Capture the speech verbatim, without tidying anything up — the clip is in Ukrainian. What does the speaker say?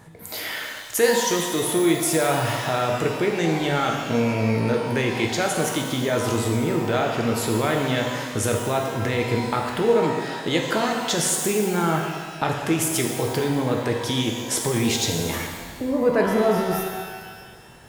Це що стосується а, припинення м, на деякий час, наскільки я зрозумів, да, фінансування зарплат деяким акторам. Яка частина артистів отримала такі сповіщення? Ну, ви так зразу